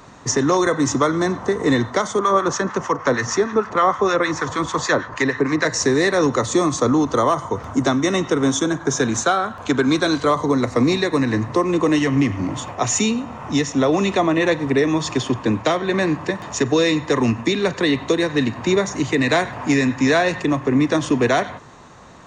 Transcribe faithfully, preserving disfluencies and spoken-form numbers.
Se logra principalmente, en el caso de los adolescentes, fortaleciendo el trabajo de reinserción social, que les permita acceder a educación, salud, trabajo y también a intervención especializada que permitan el trabajo con la familia, con el entorno y con ellos mismos. Así, y es la única manera que creemos que sustentablemente se puede interrumpir las trayectorias delictivas y generar identidades que nos permitan superar